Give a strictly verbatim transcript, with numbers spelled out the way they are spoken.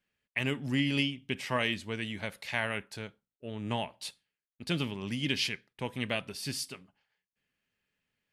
And it really betrays whether you have character or not. In terms of leadership, talking about the system,